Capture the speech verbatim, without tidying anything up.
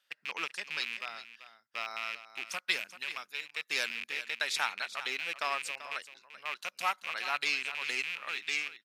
nỗ lực hết mình và và cũng phát triển, nhưng mà cái cái tiền cái cái tài sản đó nó đến với con xong nó lại nó lại thất thoát, nó lại ra đi, xong nó đến nó lại đi